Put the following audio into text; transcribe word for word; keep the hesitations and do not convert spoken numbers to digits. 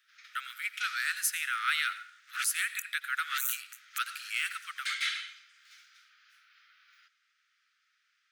நம்ம வீட்டுல வேலை செய்யற ஆயா ஒரு சேட்டுக்கிட்ட கடை வாங்கி அதுக்கு ஏகப்பட்ட